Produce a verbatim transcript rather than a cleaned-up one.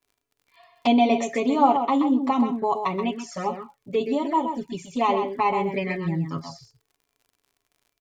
En el exterior hay un campo anexo de hierba artificial para entrenamientos.